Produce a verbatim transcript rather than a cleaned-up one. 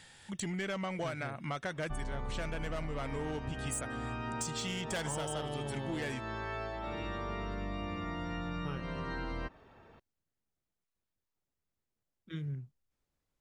kuti mune ramangwana makagadzirira kushanda nevamwe vanopikisa tichitarisa sarudzo dziri kuuya idzi. Mm-hmm.